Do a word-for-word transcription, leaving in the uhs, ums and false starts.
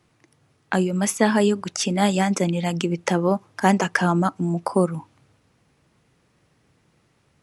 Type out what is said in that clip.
Ayo masaha yo gukina yanzaniraga ibitabo kandi akampa umukoro